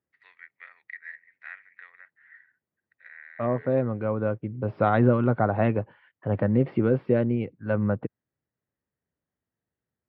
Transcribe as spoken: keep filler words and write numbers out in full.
توبيك بقى وكده يعني انت عارف الجو ده. اه آه. فاهم الجو ده اكيد، بس عايز اقول لك على حاجه. انا كان نفسي بس يعني لما